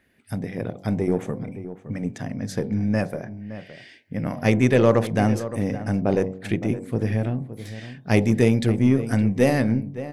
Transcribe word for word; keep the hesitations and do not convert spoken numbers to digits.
And they had, and they offered me many times. I said, never. never. You know, I did a lot of dance uh, and ballet critique for the Herald. I did the interview, and then